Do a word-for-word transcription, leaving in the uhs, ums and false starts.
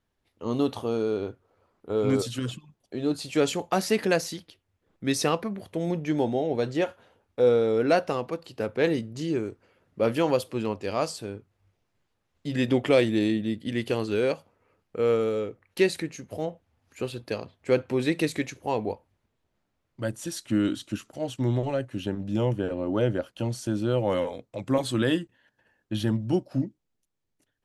Un autre, euh, Une autre euh, situation? une autre situation assez classique, mais c'est un peu pour ton mood du moment, on va dire. Euh, là, t'as un pote qui t'appelle et il te dit, euh, bah viens, on va se poser en terrasse. Euh, Il est donc là, il est, il est, il est quinze heures. Euh, qu'est-ce que tu prends sur cette terrasse? Tu vas te poser, qu'est-ce que tu prends à boire? Bah, tu sais, ce que, ce que je prends en ce moment-là, que j'aime bien vers, euh, ouais, vers quinze seize heures, euh, en, en plein soleil, j'aime beaucoup.